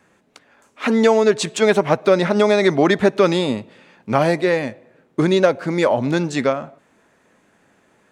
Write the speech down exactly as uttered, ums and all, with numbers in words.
한 영혼을 집중해서 봤더니, 한 영혼에게 몰입했더니 나에게 은이나 금이 없는지가